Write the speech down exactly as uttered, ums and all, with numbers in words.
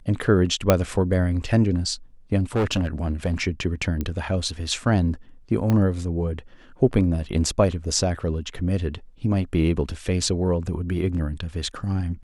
Encouraged by the forbearing tenderness, the unfortunate one ventured to return to the house of his friend, the owner of the wood, hoping that, in spite of the sacrilege committed, he might be able to face a world that would be ignorant of his crime.